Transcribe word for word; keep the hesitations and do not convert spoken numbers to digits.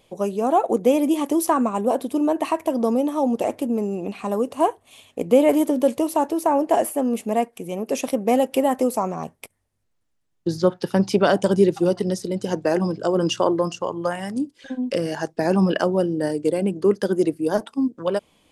صغيره، والدايره دي هتوسع مع الوقت طول ما انت حاجتك ضامنها ومتاكد من من حلاوتها. الدايره دي هتفضل توسع توسع وانت اصلا مش مركز، يعني وانت مش واخد بالك كده هتوسع معاك. بالظبط. فانت بقى تاخدي ريفيوهات الناس اللي انت هتبيعي لهم الاول، ان شاء الله ان شاء الله يعني. مم. آه، هتبيعي لهم الاول جيرانك دول، تاخدي ريفيوهاتهم، ولا